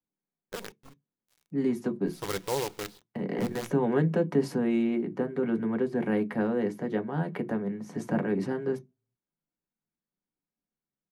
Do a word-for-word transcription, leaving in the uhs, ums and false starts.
Listo, pues sobre todo, pues. eh, en este momento te estoy dando los números de radicado de esta llamada que también se está revisando.